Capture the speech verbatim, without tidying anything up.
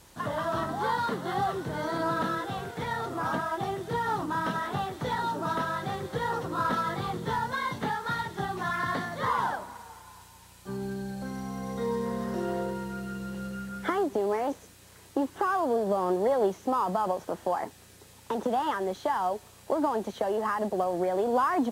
Hi, Zoomers. You've probably blown really small bubbles before. And today on the show, we're going to show you how to blow really large